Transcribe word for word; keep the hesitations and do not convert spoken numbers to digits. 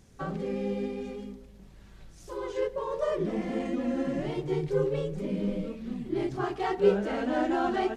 Son jupon de laine était tout mité, les trois capitaines leur étaient